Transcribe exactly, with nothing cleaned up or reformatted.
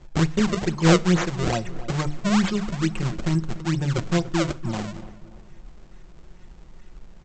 We think that the greatness of life, the refusal to be content with even the filthiest moment,